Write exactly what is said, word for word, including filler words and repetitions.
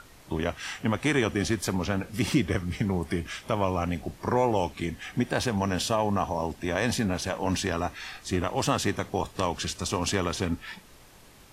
Ja, ja mä kirjoitin sitten semmoisen viiden minuutin tavallaan niin kuin prologin, mitä semmoinen saunahaltija, ensinnä se on siellä, siinä osa siitä kohtauksesta, se on siellä sen